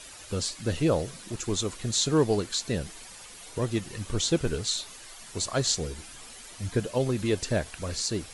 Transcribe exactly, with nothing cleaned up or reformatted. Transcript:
Thus the hill, which was of considerable extent, rugged and precipitous, was isolated, and could only be attacked by sea.